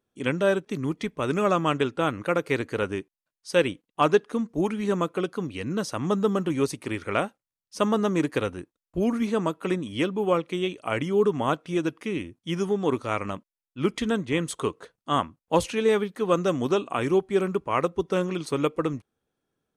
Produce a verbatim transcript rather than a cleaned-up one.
இரண்டாயிரத்தி நூற்றி பதினேழாம் ஆண்டில்தான் கடக்க இருக்கிறது. சரி, அதற்கும் பூர்வீக மக்களுக்கும் என்ன சம்பந்தம் என்று யோசிக்கிறீர்களா? சம்பந்தம் இருக்கிறது. பூர்வீக மக்களின் இயல்பு வாழ்க்கையை அடியோடு மாற்றியதற்கு இதுவும் ஒரு காரணம். லியூட்டினன்ட் ஜேம்ஸ் குக், ஆம், ஆஸ்திரேலியாவிற்கு வந்த முதல் ஐரோப்பியர் என்று பாடப்புத்தகங்களில் சொல்லப்படும்